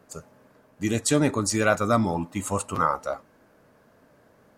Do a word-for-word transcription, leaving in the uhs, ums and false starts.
direzione considerata da molti fortunata.